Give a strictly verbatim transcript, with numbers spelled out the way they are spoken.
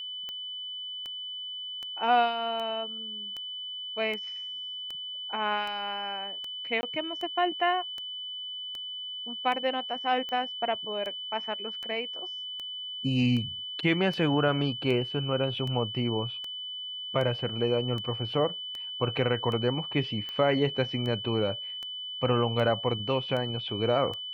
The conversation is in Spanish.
Am, pues, ah, creo que me hace falta un par de notas altas para poder pasar los créditos. ¿Y qué me asegura a mí que esos no eran sus motivos para hacerle daño al profesor? Porque recordemos que si falla esta asignatura, prolongará por dos años su grado.